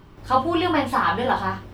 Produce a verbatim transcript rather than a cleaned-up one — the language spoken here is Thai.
เขาพูดเรื่องแมงสาบด้วยเหรอคะ